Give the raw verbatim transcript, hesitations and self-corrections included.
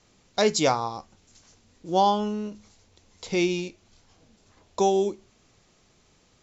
一家往提高